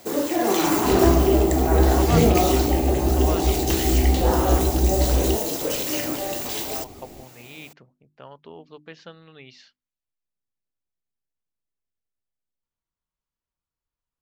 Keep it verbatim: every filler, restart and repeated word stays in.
Local bonito, então eu tô, tô pensando nisso.